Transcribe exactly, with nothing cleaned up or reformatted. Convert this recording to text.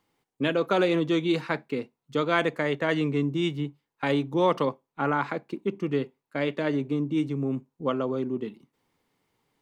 neɗɗo kala ina jogii hakke jogaade kayitaaji ngendiiji hay gooto alaa hakke ittude kayitaaji ngendiiji mum walla waylude ɗi.